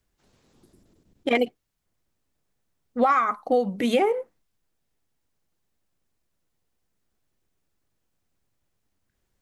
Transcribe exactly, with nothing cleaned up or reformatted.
يعني وعكوبيان.